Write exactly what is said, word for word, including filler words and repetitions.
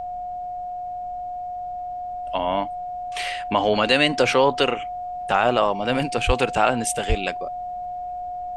اه، ما هو ما دام انت شاطر، تعالى اه ما دام انت شاطر تعالى نستغلك بقى.